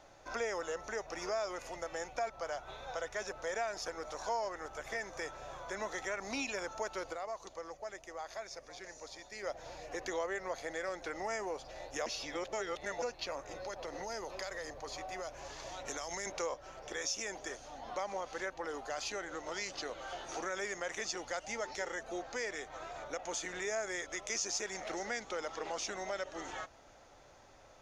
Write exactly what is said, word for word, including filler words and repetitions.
El empleo privado es fundamental para, para que haya esperanza en nuestros jóvenes, nuestra gente. Tenemos que crear miles de puestos de trabajo y para lo cual hay que bajar esa presión impositiva. Este gobierno ha generado entre nuevos y tenemos ocho impuestos nuevos, cargas impositivas en aumento creciente. Vamos a pelear por la educación, y lo hemos dicho, por una ley de emergencia educativa que recupere la posibilidad de, de que ese sea el instrumento de la promoción humana.